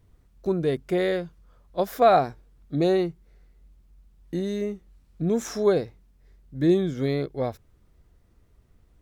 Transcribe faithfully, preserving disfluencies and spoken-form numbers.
Kundɛkɛ ɔfah mɛɛ inufuɛ bɛ inzowe wa